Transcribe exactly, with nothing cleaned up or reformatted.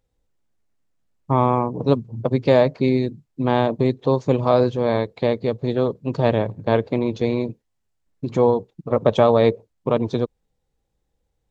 हाँ मतलब अभी क्या है कि मैं अभी तो फिलहाल जो है क्या है कि अभी जो घर है घर के नीचे ही जो बचा हुआ है एक पूरा नीचे जो